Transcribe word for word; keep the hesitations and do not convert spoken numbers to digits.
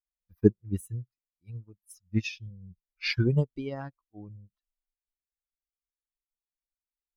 befinden. Wir sind irgendwo zwischen Schöneberg und